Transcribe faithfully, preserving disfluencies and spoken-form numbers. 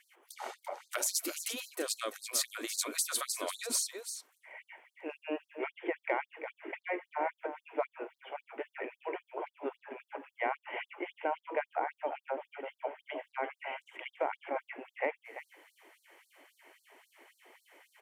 Was ist die Idee des Neurosozialismus? Ist das was Neues? Das möchte ich jetzt gar nicht ganz vielleicht sagen, wenn ich gesagt habe, das ist schon ein bisschen Produktionsmus in fünf Jahren. Ich glaube ganz einfach, dass vielleicht auch viele sagen, ich liebe einfach diesen Text.